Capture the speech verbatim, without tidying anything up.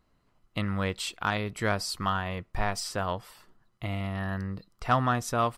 in which I address my past self and tell myself